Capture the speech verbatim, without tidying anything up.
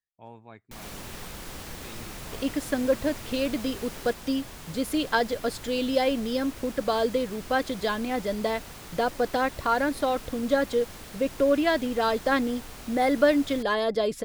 all of like my इक संगठत खेढ दी उत्पत्ति, जिसी अज्ज आस्ट्रेलियाई नियम फुटबाल दे रूपा च जानेआ जंदा ऐ, दा पता ठारां सौ ठुंजा च विक्टोरिया दी राजधानी मेलबर्न च लाया जाई